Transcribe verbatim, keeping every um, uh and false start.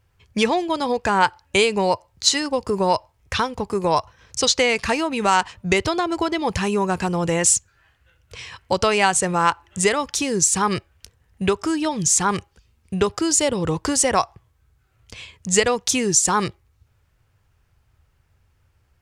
日本語のほか、英語、中国語、韓国語、そして火曜日はベトナム語でも対応が可能です。お問い合わせは ゼロきゅうさん ろくよんさん ろくゼロろくゼロ ゼロきゅうさん